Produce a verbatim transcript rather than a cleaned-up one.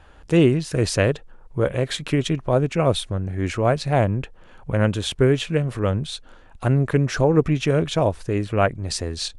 These, they said, were executed by the draftsman whose right hand, when under spiritual influence, uncontrollably jerked off these likenesses.